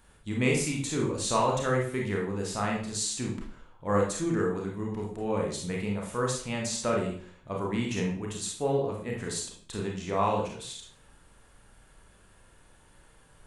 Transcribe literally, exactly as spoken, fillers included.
You may see, too, a solitary figure with a scientist's stoop, or a tutor with a group of boys making a first-hand study of a region which is full of interest to the geologist.